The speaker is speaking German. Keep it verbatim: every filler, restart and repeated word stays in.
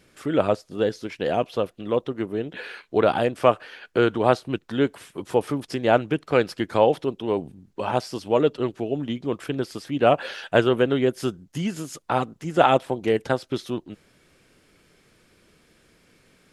Gefühle hast, sei es durch eine Erbschaft, ein Lottogewinn oder einfach, äh, du hast mit Glück f- vor fünfzehn Jahren Bitcoins gekauft und du hast das Wallet irgendwo rumliegen und findest es wieder. Also wenn du jetzt äh, dieses Art, diese Art von Geld hast, bist du